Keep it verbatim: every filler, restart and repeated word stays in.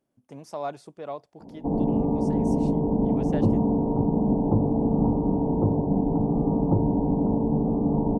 tem um salário super alto porque todo mundo consegue assistir. E você acha que